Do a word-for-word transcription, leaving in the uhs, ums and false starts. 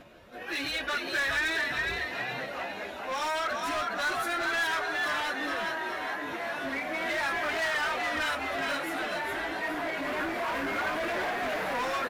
ही बनते हैं और जो दर्शन में आपको करा दूं ये अपने आप में दर्शन और